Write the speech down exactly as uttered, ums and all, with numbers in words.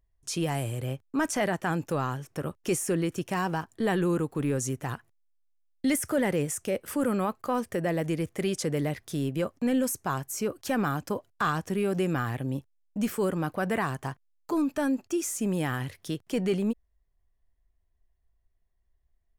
aeree, ma c'era tanto altro che solleticava la loro curiosità. Le scolaresche furono accolte dalla direttrice dell'archivio nello spazio chiamato Atrio dei Marmi, di forma quadrata, con tantissimi archi che delimitavano